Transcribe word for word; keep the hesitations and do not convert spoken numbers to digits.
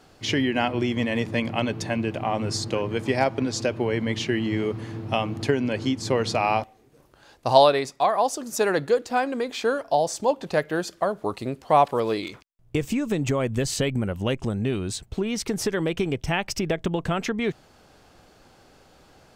Make sure you're not leaving anything unattended on the stove. If you happen to step away, make sure you um, turn the heat source off. The holidays are also considered a good time to make sure all smoke detectors are working properly. If you've enjoyed this segment of Lakeland News, please consider making a tax-deductible contribution.